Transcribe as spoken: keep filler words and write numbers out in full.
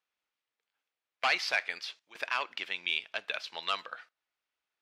by seconds without giving me a decimal number.